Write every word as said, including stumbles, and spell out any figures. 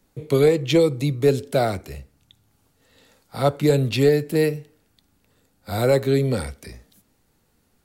pregio di beltate, a piangete, a lagrimate.